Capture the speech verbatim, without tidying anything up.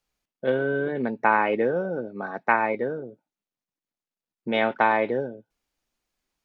เอ้ยมันตายเด้อหมาตายเด้อแมวตายเด้อ